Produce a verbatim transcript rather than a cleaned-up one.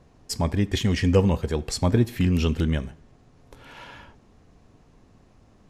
смотреть, точнее, очень давно хотел посмотреть фильм «Джентльмены».